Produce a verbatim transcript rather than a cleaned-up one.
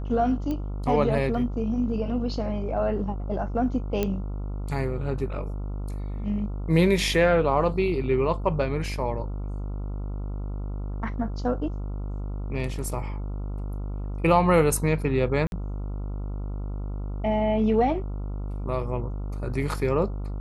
أطلنطي. هو هادي الهادي. أطلنطي هندي جنوبي شمالي، أو اله- الأطلنطي التاني. ايوه الهادي الاول. مم. مين الشاعر العربي اللي بيلقب بأمير الشعراء؟ أحمد شوقي. ماشي صح. ايه العملة الرسمية في اليابان؟ آه يوان. لا غلط، هديك اختيارات.